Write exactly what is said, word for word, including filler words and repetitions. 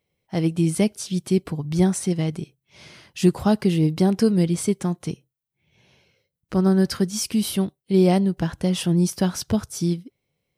avec des activités pour bien s'évader. Je crois que je vais bientôt me laisser tenter. Pendant notre discussion, Léa nous partage son histoire sportive